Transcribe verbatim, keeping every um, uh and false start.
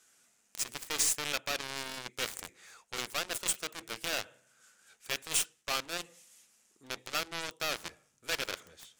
σε τι θέση θέλει να πάρει πέφτει. Ο Ιβάν είναι αυτός που θα πει, παιδιά, φέτος πάμε με πλάνο τάδε, δέκα δραχμές.